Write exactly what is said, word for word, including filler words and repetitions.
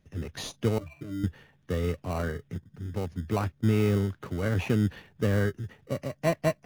in extortion, they are involved in blackmail, coercion. They're